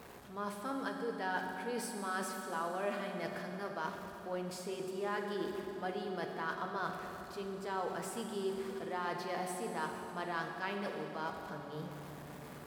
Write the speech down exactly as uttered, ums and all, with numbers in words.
ꯃꯐꯝ ꯑꯗꯨꯗ Christmas flower ꯍꯥꯏꯅ ꯈꯪꯅꯕ ꯄꯣꯏꯟꯁꯦꯇꯤꯌꯥꯒꯤ ꯃꯔꯤ ꯃꯇꯥ ꯑꯃ ꯆꯤꯡꯖꯥꯎ ꯑꯁꯤꯒꯤ ꯔꯥꯖ꯭ꯌ ꯑꯁꯤꯗ ꯃꯔꯥꯡ ꯀꯥꯏꯅ ꯎꯕ ꯐꯪꯏ꯫